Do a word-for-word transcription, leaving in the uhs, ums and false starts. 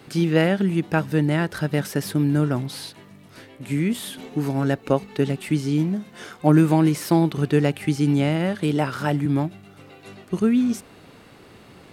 Divers lui parvenaient à travers sa somnolence. Gus, ouvrant la porte de la cuisine, enlevant les cendres de la cuisinière et la rallumant. Bruit